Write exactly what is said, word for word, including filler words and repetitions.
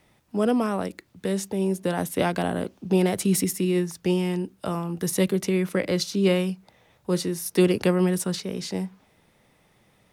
One of my, like, best things that I say I got out of being at T C C is being um, the secretary for S G A, which is Student Government Association.